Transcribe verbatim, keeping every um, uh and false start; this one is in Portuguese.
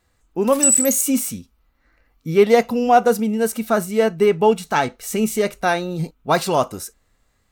O nome do filme é Sissy. E ele é com uma das meninas que fazia The Bold Type, sem ser a que tá em White Lotus.